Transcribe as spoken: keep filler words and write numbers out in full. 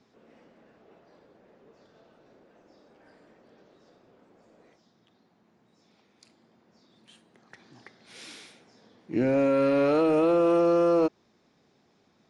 يا